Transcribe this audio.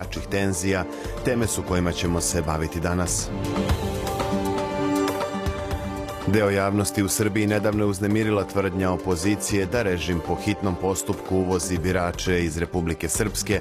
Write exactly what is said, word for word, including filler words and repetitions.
jačih tenzija, teme su kojima ćemo se baviti danas. Deo javnosti u Srbiji nedavno je uznemirila tvrdnja opozicije da režim po hitnom postupku uvozi birače iz Republike Srpske